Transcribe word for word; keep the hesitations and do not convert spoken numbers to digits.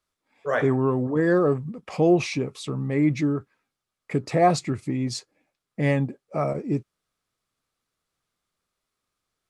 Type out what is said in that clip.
Right. They were aware of pole shifts or major catastrophes, and uh, it